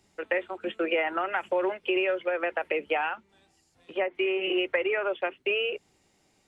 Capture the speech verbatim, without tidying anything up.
εορτές των Χριστουγέννων αφορούν κυρίως βέβαια τα παιδιά, γιατί η περίοδος αυτή